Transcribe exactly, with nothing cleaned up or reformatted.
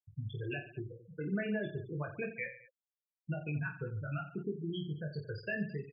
to the left of it. But you may notice if I click it, nothing happens, and that's because we need to set a percentage